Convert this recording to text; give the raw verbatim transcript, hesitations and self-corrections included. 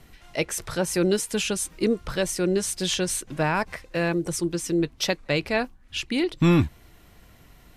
expressionistisches, impressionistisches Werk, ähm, das so ein bisschen mit Chet Baker spielt. Hm.